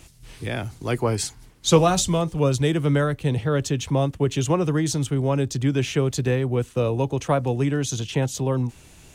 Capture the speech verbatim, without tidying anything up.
Yeah, likewise. So last month was Native American Heritage Month, which is one of the reasons we wanted to do this show today with uh, local tribal leaders as a chance to learn